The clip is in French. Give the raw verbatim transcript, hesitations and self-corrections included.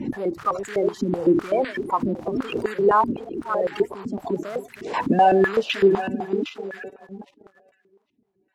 traditionnelle européenne, je crois comprendre que là, des frontières françaises, je